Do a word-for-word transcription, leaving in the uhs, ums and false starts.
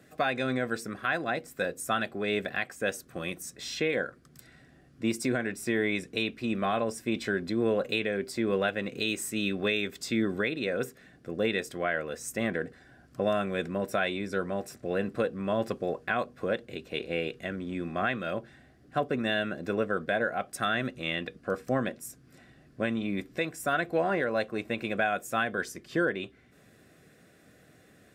by going over some highlights that sonic wave access points share. These two hundred series A P models feature dual eight oh two eleven A C Wave two radios, the latest wireless standard, along with multi-user, multiple input, multiple output, aka M U MIMO, helping them deliver better uptime and performance. When you think SonicWall, you're likely thinking about cybersecurity.